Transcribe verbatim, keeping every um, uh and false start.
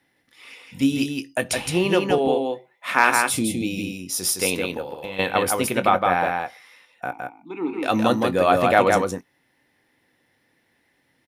The attainable has to be sustainable. And I was thinking about that uh, literally a month ago. I think I was